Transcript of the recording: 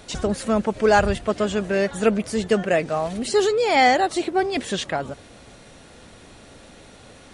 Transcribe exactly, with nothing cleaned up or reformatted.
tą swoją popularność po to, żeby zrobić coś dobrego? Myślę, że nie, raczej chyba nie przeszkadza.